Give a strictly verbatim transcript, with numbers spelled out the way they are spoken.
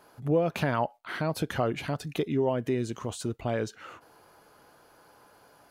work out how to coach, how to get your ideas across to the players